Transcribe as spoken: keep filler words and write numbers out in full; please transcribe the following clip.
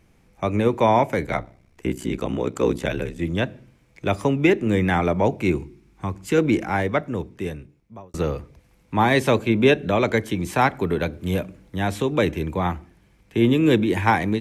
Hoặc nếu có phải gặp thì chỉ có mỗi câu trả lời duy nhất là không biết người nào là Báu Cừu hoặc chưa bị ai bắt nộp tiền bao giờ. Mãi sau khi biết đó là các trinh sát của đội đặc nhiệm nhà số bảy Thiền Quang thì những người bị hại mới